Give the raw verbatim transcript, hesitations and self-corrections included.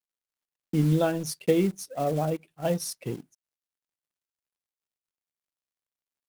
Inline skates are like ice skates.